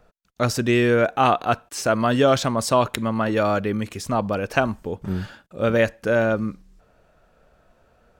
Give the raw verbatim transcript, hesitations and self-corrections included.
Alltså det är ju att så här, man gör samma saker men man gör det i mycket snabbare tempo. Mm. Och jag vet um,